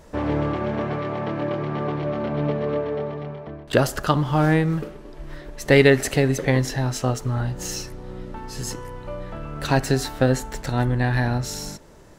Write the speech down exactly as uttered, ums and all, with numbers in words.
Just come home. Stayed at Kaylee's parents' house last night. This is Kaito's first time in our house.